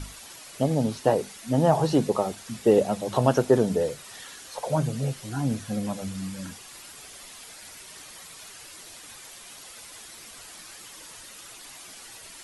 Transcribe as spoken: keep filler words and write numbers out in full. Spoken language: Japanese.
何々したい、何々欲しいとか言って、あの、止まっちゃってるんで、そこまで見えてないんですよね、まだ全然。